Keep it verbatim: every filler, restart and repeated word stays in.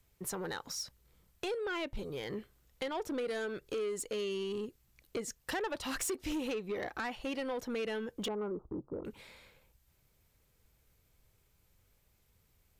someone else. In my opinion, an ultimatum is a is kind of a toxic behavior. I hate an ultimatum, generally speaking.